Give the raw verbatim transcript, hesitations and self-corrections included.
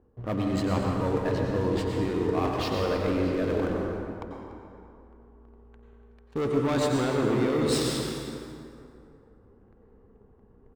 Probably use it off a boat as opposed to offshore like I use the other one. So if you've watched my other videos,